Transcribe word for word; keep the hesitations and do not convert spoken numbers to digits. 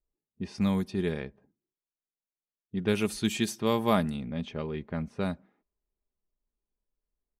и снова теряет. И даже в существовании начала и конца